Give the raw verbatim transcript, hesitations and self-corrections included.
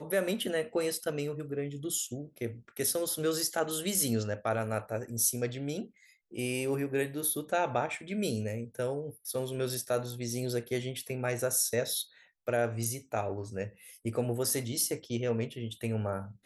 Obviamente, né, conheço também o Rio Grande do Sul, que, porque são os meus estados vizinhos, né? Paraná tá em cima de mim e o Rio Grande do Sul tá abaixo de mim, né? Então, são os meus estados vizinhos aqui, a gente tem mais acesso para visitá-los, né? E como você disse aqui, realmente a gente tem uma